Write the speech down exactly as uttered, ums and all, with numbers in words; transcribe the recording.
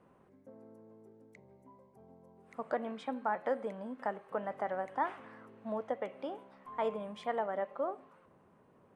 ఒక నిమిషం పాటు దీన్ని కలుపుకున్న తర్వాత మూత పెట్టి ఐదు నిమిషాల వరకు